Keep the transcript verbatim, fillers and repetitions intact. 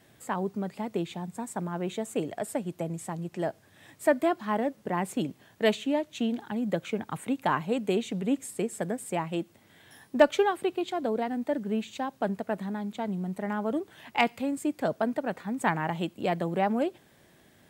साऊथमधल्या देशांचा समावेश असेल असंही त्यांनी सांगितलं। सध्या भारत, ब्राझील, रशिया, चीन आणि दक्षिण आफ्रिका हे देश ब्रिक्सचे सदस्य आहेत। दक्षिण आफ्रिकेच्या दौऱ्यानंतर ग्रीसच्या पंतप्रधानांच्या निमंत्रणावरून एथेन्स इथं पंतप्रधान जाणार आहेत। या दौऱ्यामुळे